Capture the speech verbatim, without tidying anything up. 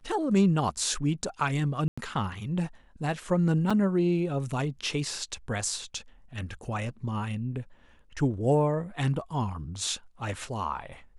Tell me not, sweet, I am unkind, that from the nunnery of thy chaste breast and quiet mind to war and arms I fly.